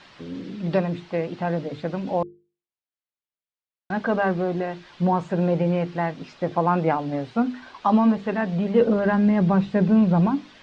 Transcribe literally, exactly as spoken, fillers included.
Bir dönem işte İtalya'da yaşadım. Or ne kadar böyle muasır medeniyetler işte falan diye anlıyorsun. Ama mesela dili öğrenmeye başladığın zaman